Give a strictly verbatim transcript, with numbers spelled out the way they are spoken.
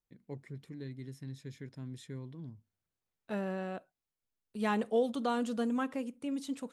O kültürle ilgili seni şaşırtan bir şey oldu mu? Ee, Yani oldu, daha önce Danimarka'ya gittiğim için çok